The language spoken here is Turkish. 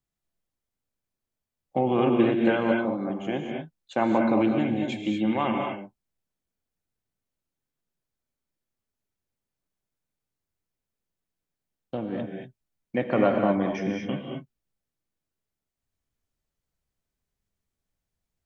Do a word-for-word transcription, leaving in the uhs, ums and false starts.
Olur, biletlere bakalım önce. Sen bakabildin mi? Hiç bilgin var mı? Tabii. Ne kadar kalmayı düşünüyorsun?